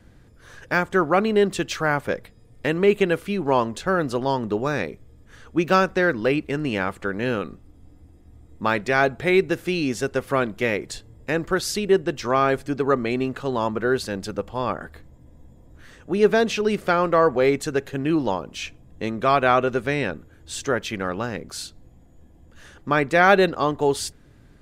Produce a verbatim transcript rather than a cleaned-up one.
After running into traffic and making a few wrong turns along the way, we got there late in the afternoon. My dad paid the fees at the front gate and proceeded the drive through the remaining kilometers into the park. We eventually found our way to the canoe launch and got out of the van, stretching our legs. My dad and uncle